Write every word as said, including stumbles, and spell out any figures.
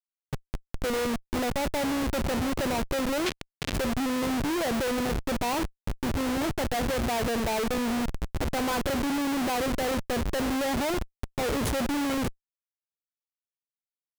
तो लगातार नीचे चढ़ने चलाते हुए फिर भून लूँगी और दो मिनट के बाद इसमें फटाफट बैंगन डाल दूँगी। टमाटर भी मैंने बारीक बारीक कट कर लिया है और इसे भी